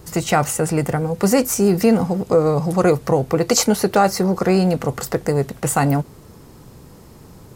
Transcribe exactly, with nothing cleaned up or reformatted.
зустрічався з лідерами опозиції, він говорив про політичну ситуацію в Україні, про перспективи підписання